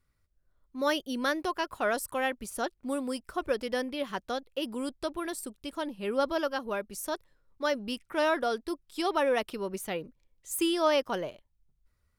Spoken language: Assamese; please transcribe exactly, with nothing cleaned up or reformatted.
মই ইমান টকা খৰচ কৰাৰ পিছত মোৰ মুখ্য প্ৰতিদ্বন্দ্বীৰ হাতত এই গুৰুত্বপূৰ্ণ চুক্তিখন হেৰুৱাব লগা হোৱাৰ পিছত মই বিক্ৰয়ৰ দলটোক কিয় বাৰু ৰাখিব বিচাৰিম? চি ই অ' এ ক'লে।